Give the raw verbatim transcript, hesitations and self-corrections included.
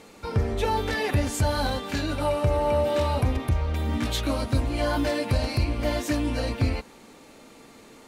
जो मेरे साथ हो, मुझको दुनिया मिल गई है जिंदगी।